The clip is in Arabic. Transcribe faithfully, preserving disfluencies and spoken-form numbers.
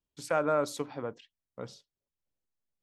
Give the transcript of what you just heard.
الساعة ده الصبح بدري بس.